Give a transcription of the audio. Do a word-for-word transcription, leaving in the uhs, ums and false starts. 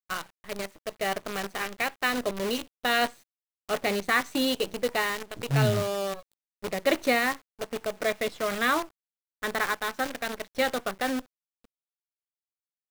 uh, hanya sekedar teman seangkatan, komunitas, organisasi kayak gitu kan. Tapi hmm. kalau udah kerja lebih ke profesional antara atasan rekan kerja atau bahkan